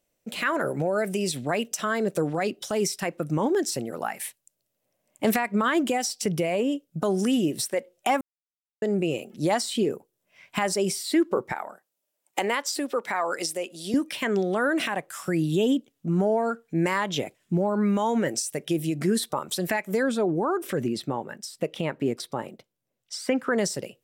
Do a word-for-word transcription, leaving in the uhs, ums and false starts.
encounter more of these right time at the right place type of moments in your life. In fact, my guest today believes that every human being, yes, you, has a superpower. And that superpower is that you can learn how to create more magic, more moments that give you goosebumps. In fact, there's a word for these moments that can't be explained: synchronicity.